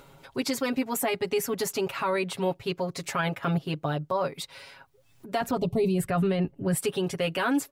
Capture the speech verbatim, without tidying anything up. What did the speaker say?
Which is when people say, but this will just encourage more people to try and come here by boat. That's what the previous government was sticking to their guns